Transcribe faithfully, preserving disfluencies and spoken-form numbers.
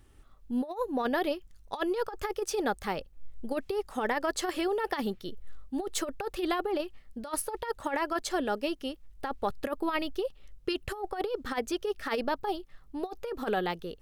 ମୋ ମନରେ ଅନ୍ୟ କଥା କିଛି ନଥାଏ, ଗୋଟିଏ ଖଡ଼ା ଗଛ ହେଉନା କାହିଁକି, ମୁଁ ଛୋଟ ଥିଲାବେଳେ ଦଶଟା ଖଡ଼ା ଗଛ ଲଗେଇକି ତା' ପତ୍ରକୁ ଆଣିକି ପିଠଉ କରି ଭାଜିକି ଖାଇବା ପାଇଁ ମୋତେ ଭଲ ଲାଗେ ।